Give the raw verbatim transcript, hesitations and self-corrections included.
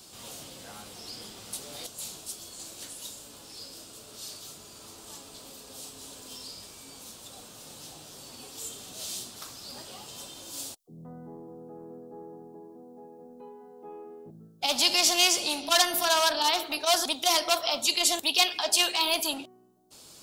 Education is important for our life because with the help of education we can achieve anything.